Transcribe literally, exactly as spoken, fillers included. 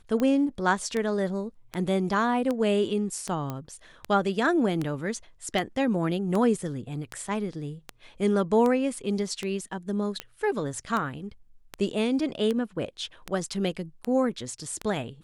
The wind blustered a little and then died away in sobs, while the young Wendovers spent their morning noisily and excitedly, in laborious industries of the most frivolous kind, the end and aim of which was to make a gorgeous display